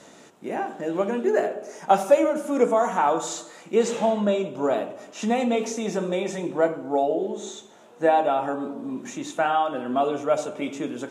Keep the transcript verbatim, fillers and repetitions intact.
Yeah, we're going to do that. A favorite food of our house is homemade bread. Shanae makes these amazing bread rolls that uh, her she's found in her mother's recipe too. There's a